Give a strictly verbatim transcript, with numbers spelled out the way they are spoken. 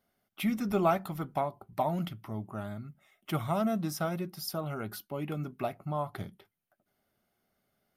Due to the lack of a bug bounty program, Johanna decided to sell her exploit on the black market.